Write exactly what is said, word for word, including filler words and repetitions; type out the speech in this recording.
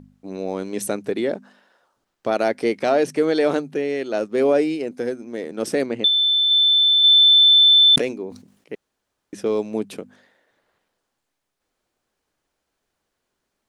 como en mi estantería, para que cada vez que me levante las veo ahí, entonces, me, no sé, me tengo, que hizo mucho.